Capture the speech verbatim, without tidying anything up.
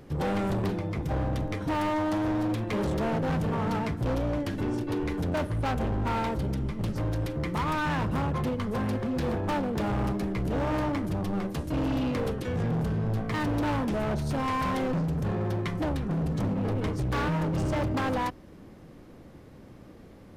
Home is where the heart is. The funny part is my heart been right here all along. No more fears and no more sighs, no more tears. I set my life